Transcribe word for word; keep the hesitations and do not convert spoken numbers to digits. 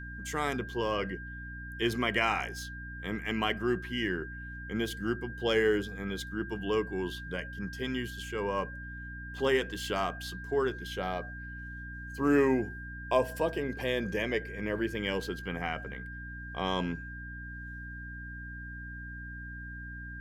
I'm trying to plug is my guys and, and my group here, and this group of players and this group of locals that continues to show up, play at the shop, support at the shop through a fucking pandemic and everything else that's been happening. Um,